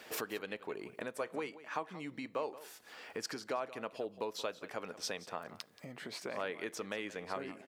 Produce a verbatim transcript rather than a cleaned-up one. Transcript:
forgive iniquity. And it's like, wait, how can you be both? It's because God can uphold both sides of the covenant at the same time. Interesting. Like, it's amazing how he...